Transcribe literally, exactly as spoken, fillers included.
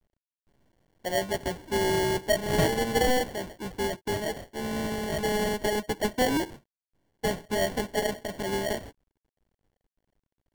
para representar la lengua, las investigaciones en calificaciones, las presentar estas habilidades.